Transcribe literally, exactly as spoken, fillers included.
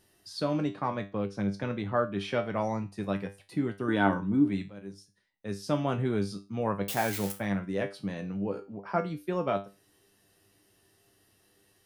so many comic books, and it's gonna be hard to shove it all into like a two or three hour movie. But as as someone who is more of a casual fan of the X Men, what how do you feel about